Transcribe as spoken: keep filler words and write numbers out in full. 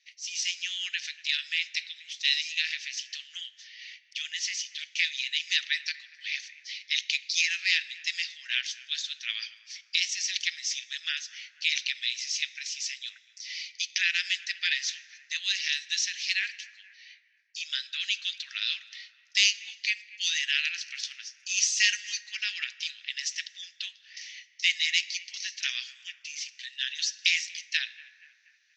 Sí, señor, efectivamente, como usted diga, jefecito, no. Yo necesito el que viene y me reta como jefe, el que quiere realmente mejorar su puesto de trabajo. Ese es el que me sirve más que el que me dice siempre sí, señor. Y claramente para eso debo dejar de ser jerárquico y mandón y controlador. Tengo que empoderar a las personas y ser muy colaborativo. En este punto, tener equipos de trabajo multidisciplinarios es vital.